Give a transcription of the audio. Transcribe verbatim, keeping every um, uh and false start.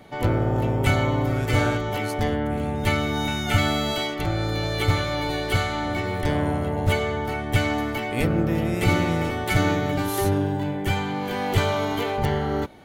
Ended